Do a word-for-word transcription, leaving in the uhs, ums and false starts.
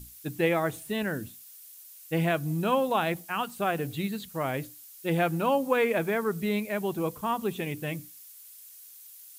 that they are sinners. They have no life outside of Jesus Christ. They have no way of ever being able to accomplish anything.